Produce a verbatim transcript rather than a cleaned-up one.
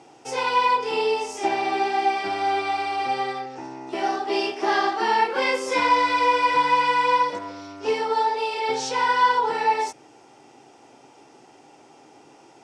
Sandy sand, you'll be covered with sand. You will need a shower.